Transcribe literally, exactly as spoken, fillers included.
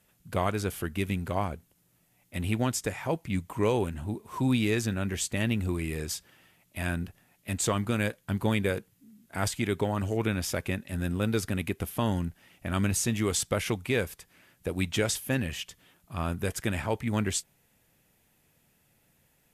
God is a forgiving God, and he wants to help you grow in who, who he is and understanding who he is. And and so I'm going to I'm going to ask you to go on hold in a second, and then Linda's going to get the phone, and I'm going to send you a special gift that we just finished uh, that's going to help you understand.